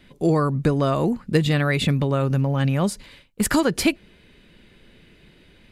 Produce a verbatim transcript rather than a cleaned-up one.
or below, the generation below the millennials, is called a tick.